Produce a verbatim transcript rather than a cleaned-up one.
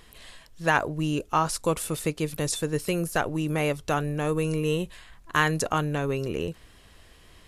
that we ask God for forgiveness for the things that we may have done knowingly and unknowingly.